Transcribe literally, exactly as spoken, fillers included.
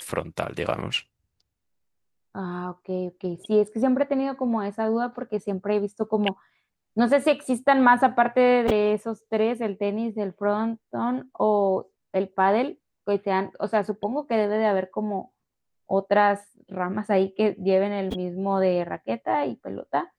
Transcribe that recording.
frontal, digamos. Ah, ok, ok. Sí, es que siempre he tenido como esa duda porque siempre he visto como, no sé si existan más aparte de esos tres, el tenis, el frontón o el pádel, que sean, o sea, supongo que debe de haber como otras ramas ahí que lleven el mismo de raqueta y pelota,